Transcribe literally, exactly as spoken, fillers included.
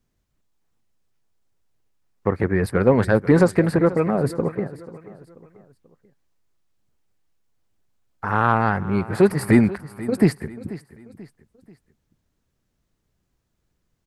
¿Por qué pides perdón? O sea, ¿piensas que no sirve para nada la psicología? Ah, amigo, eso es distinto. Eso es distinto.